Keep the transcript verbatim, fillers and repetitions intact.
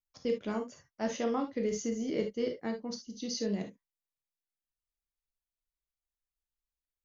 porté plainte, affirmant que les saisies étaient inconstitutionnelles.